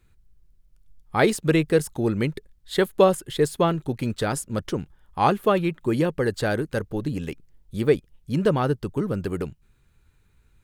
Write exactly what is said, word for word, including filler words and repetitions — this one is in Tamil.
Ice Breakers Coolmint, chef's schezwan cooking sauce மற்றும் ஆல்ஃபா எய்ட் கொய்யா பழச்சாறு தற்போது இல்லை, இவை இந்த மாதத்துக்குள் வந்துவிடும்.